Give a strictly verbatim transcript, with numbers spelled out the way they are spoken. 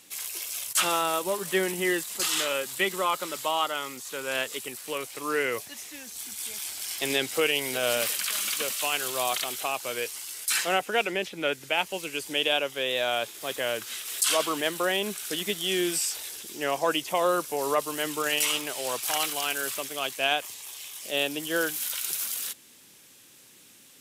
Uh, what we're doing here is putting a big rock on the bottom so that it can flow through. And then putting the, the finer rock on top of it. Oh, and I forgot to mention the, the baffles are just made out of a uh, like a rubber membrane. So you could use, you know, a hardy tarp or rubber membrane or a pond liner or something like that. And then you're